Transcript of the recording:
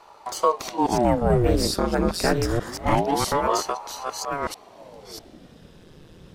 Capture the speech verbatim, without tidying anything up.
Numéro cent vingt-quatre.